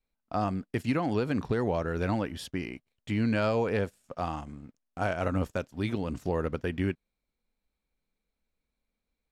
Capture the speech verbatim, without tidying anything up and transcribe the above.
Um, if you don't live in Clearwater, they don't let you speak. Do you know if, um, I, I don't know if that's legal in Florida, but they do it.